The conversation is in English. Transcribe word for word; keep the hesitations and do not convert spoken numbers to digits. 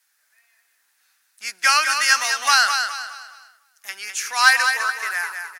You go to them alone and you try to work it out.